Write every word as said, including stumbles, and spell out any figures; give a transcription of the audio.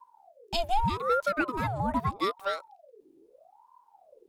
ఇది నిర్మించబడిన మూడవ గేట్వే.